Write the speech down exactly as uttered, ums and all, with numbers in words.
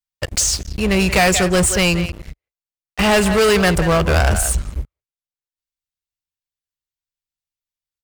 you know, you guys are listening has really meant the world to us.